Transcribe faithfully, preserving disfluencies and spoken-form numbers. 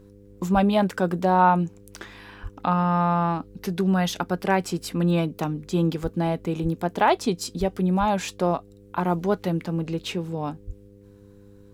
в момент, когда э, ты думаешь, а потратить мне там деньги вот на это или не потратить, я понимаю, что а работаем-то мы для чего?